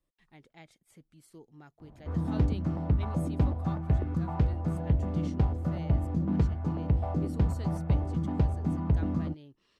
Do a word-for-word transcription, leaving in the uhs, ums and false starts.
and at Tshepiso Makwetla. The Gauteng Ministry for Corporate Governance and Traditional Affairs is also expected to visit Kampaneng